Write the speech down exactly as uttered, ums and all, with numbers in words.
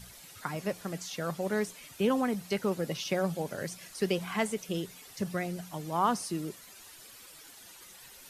private from its shareholders, they don't want to dick over the shareholders. So they hesitate to bring a lawsuit